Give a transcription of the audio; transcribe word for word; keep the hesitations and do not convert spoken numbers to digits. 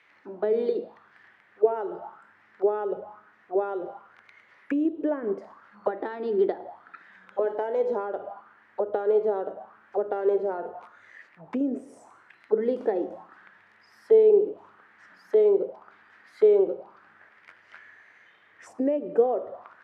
ಬಳ್ಳಿ wall wall wall ಪೀ plant ಬಟಾಣಿ ಗಿಡ ವಟಾಣೆ झाड ವಟಾಣೆ झाड ವಟಾಣೆ झाड ಬೀನ್ಸ್ ಹುರುಳಿಕಾಯಿ ಸೇಂಗ್ ಸೇಂಗ್ ಸೇಂಗ್ ಸ್ನೇಕ್ ಗಾಡ್